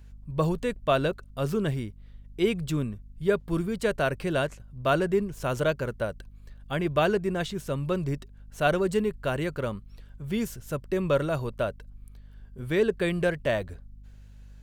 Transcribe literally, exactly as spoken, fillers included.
बहुतेक पालक अजूनही एक जून या पूर्वीच्या तारखेलाच बालदिन साजरा करतात आणि बालदिनाशी संबंधित सार्वजनिक कार्यक्रम वीस सप्टेंबरला होतात. वेलकइंडरटॅग